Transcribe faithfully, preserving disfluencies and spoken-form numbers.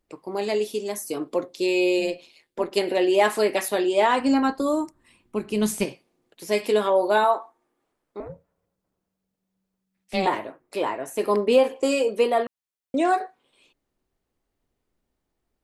pues cómo es la legislación, porque, porque en realidad fue de casualidad que la mató, porque no sé. Tú sabes que los abogados, ¿Mm? Claro, claro, se convierte, ve la luz del Señor